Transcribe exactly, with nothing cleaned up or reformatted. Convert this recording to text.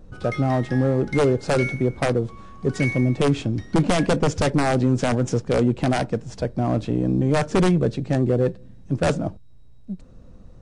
Technology, and we're really excited to be a part of its implementation. We can't get this technology in San Francisco. You cannot get this technology in New York City, but you can get it in Fresno.